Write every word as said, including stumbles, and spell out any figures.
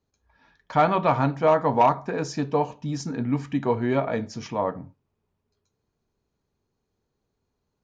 Keiner der Handwerker wagte es jedoch, diesen in luftiger Höhe einzuschlagen.